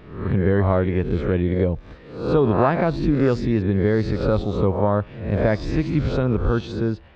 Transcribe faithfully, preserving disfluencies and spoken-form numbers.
very hard to get this ready to go. So the Black Ops two D L C has been very successful so far. In fact, sixty percent of the purchases